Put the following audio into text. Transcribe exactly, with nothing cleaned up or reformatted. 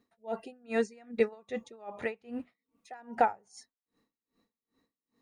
working museum devoted to operating tramcars.